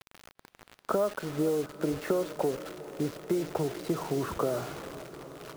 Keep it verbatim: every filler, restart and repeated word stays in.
Как сделать прическу из песни «Психушка»?